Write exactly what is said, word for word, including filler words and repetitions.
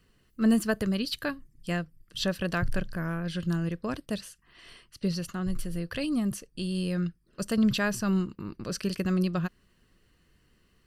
Мене звати Марічка, я шеф-редакторка журналу Reporters, співзасновниця The Ukrainians. І останнім часом, оскільки на мені багато